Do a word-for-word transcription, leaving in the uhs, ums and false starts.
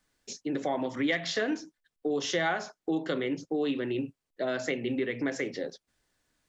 in the form of reactions or shares or comments or even in uh, sending direct messages.